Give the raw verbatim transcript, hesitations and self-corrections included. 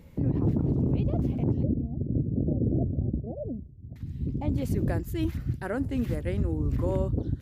we have cultivated headley. And as you can see, I don't think the rain will go